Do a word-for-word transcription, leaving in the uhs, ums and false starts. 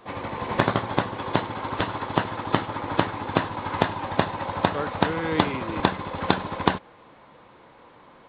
Start crazy.